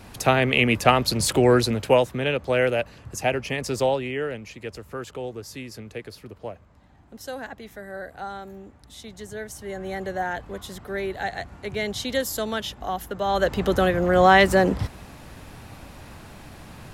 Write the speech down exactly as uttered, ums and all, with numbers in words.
Time Amy Thompson scores in the twelfth minute, a player that has had her chances all year, and she gets her first goal this season. Take us through the play. I'm so happy for her. Um, she deserves to be on the end of that, which is great. I, I, again, she does so much off the ball that people don't even realize, and